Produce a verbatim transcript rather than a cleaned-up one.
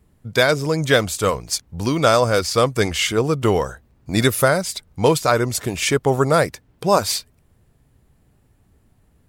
Dazzling gemstones. Blue Nile has something she'll adore. Need it fast? Most items can ship overnight. Plus,